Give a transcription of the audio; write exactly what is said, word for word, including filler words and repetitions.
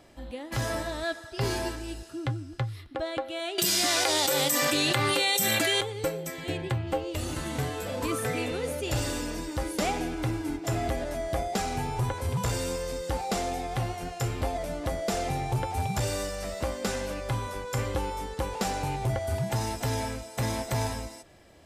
Anggap diriku bagaikan dingin kering. Distribusi